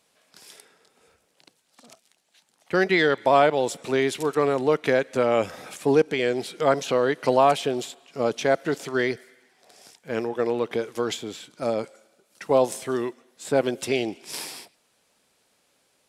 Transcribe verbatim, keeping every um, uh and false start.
Turn to your Bibles, please. We're going to look at uh, Philippians, I'm sorry, Colossians uh, chapter three, and we're going to look at verses uh, twelve through seventeen.